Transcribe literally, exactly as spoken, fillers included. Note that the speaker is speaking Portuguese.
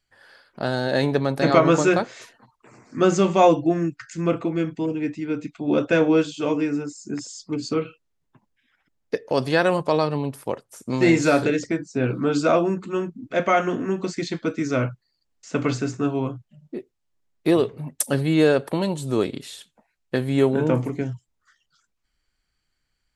Ah, ainda mantém Epá, algum mas, eh, contacto? mas houve algum que te marcou mesmo pela negativa? Tipo, até hoje odias esse, esse professor? Odiar é uma palavra muito forte, Sim, mas exato, era isso que eu ia dizer. Mas algum que não, epá, não, não conseguias simpatizar se aparecesse na rua. eh, ele, havia pelo menos dois. Havia um Então, porquê?